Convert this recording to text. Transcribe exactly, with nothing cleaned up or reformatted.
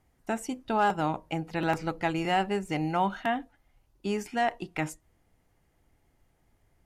Está situado entre las localidades de Noja, Isla y Castellón.